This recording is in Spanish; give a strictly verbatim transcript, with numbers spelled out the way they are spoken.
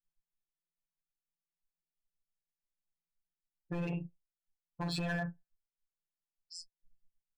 Sí, o sea,